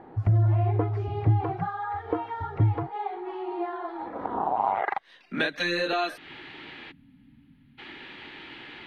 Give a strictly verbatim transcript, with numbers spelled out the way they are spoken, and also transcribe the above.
मैं तेरा